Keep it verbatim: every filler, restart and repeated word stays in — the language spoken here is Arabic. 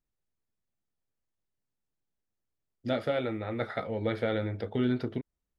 لا فعلا عندك حق والله، فعلا انت كل اللي انت بتقوله